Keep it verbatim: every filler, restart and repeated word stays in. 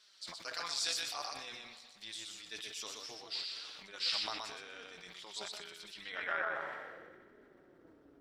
Da kann man sich sehr viel abnehmen, wie, wie der Typ so euphorisch und wieder charmant äh, den Close-Up, finde ich mega geil.